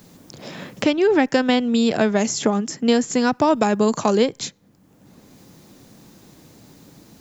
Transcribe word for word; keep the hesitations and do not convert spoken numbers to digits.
can you recommend me a restaurant near Singapore Bible College